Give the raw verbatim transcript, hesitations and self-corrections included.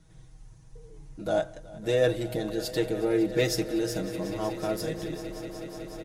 That there he can just take a very basic lesson from how cards I do.